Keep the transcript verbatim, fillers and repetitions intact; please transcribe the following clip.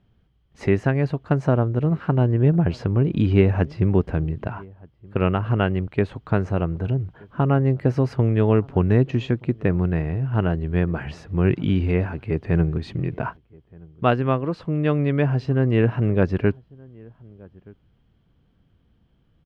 세상에 속한 사람들은 하나님의 말씀을 이해하지 못합니다. 그러나 하나님께 속한 사람들은 하나님께서 성령을 보내주셨기 때문에 하나님의 말씀을 이해하게 되는 것입니다. 마지막으로 성령님의 하시는 일 한 가지를